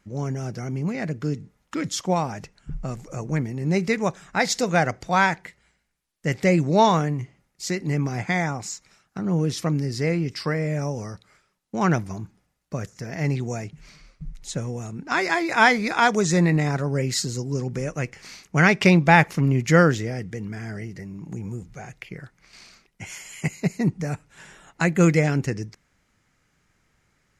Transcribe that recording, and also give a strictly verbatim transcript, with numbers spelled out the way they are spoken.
one other. I mean, we had a good good squad of uh, women, and they did well. I still got a plaque that they won sitting in my house. I don't know if it was from the Azalea Trail or one of them, but uh, anyway. So um, I, I, I, I was in and out of races a little bit. Like when I came back from New Jersey, I had been married, and we moved back here. and uh, I go down to the